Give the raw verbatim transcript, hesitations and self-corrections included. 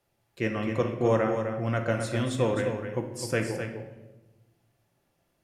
que no incorpora una canción sobre Otsego.